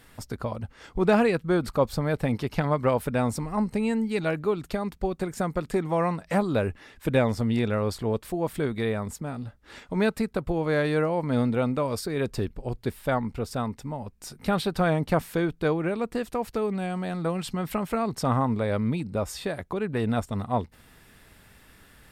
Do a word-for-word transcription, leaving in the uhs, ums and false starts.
Mastercard. Och det här är ett budskap som jag tänker kan vara bra för den som antingen gillar guldkant på till exempel tillvaron eller för den som gillar att slå två flugor i en smäll. Om jag tittar på vad jag gör av med under en dag så är det typ åttiofem procent mat. Kanske tar jag en kaffe ute och relativt ofta unnar jag mig en lunch, men framförallt så handlar jag middagskäk och det blir nästan allt.